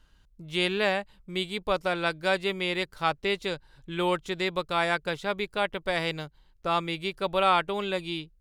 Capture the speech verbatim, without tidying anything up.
जेल्लै मिगी पता लग्गा जे मेरे खाते च लोड़चदे बकाए कशा बी घट्ट पैहे न तां मिगी घबराट होन लगी।